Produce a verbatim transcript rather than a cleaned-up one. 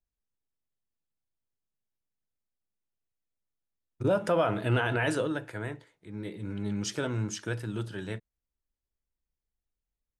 لا طبعا، انا انا عايز اقول لك كمان ان ان المشكله من مشكلات اللوتري اللي هي